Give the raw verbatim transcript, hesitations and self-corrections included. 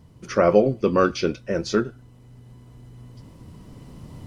"Travel," the merchant answered.